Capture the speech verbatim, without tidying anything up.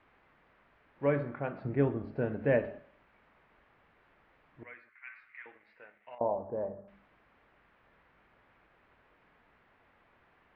Rosencrantz and Guildenstern are dead. Rosencrantz and Guildenstern are dead.